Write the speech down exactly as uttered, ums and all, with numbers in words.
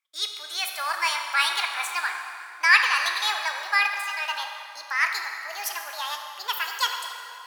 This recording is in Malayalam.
ഈ പുതിയ സ്റ്റോർ നയം ഭയങ്കര പ്രശ്നമാണ്. നാട്ടിൽ അല്ലെങ്കിലേ ഉള്ള ഒരുപാട് പ്രശ്നങ്ങളുടെ മേൽ ഈ പാർക്കിങ്ങും പൊല്യൂഷനും കൂടിയായാൽ പിന്നെ സഹിക്കാൻ പറ്റില്ല.